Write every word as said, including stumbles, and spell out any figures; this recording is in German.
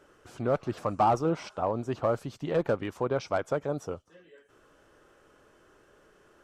Nördlich von Basel stauen sich häufig die Lkw vor der Schweizer Grenze.